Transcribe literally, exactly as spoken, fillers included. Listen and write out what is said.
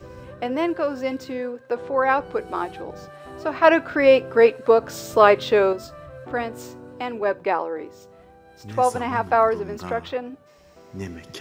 and then goes into the four output modules. So how to create great books, slideshows, prints, and web galleries. It's twelve and a half hours of instruction.